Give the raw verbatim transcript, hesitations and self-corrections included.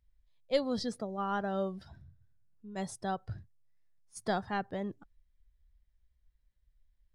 it was just a lot of messed up stuff happened.